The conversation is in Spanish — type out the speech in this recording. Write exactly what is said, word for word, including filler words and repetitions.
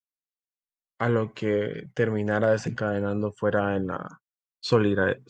a lo que terminara desencadenando fuera en la solidar-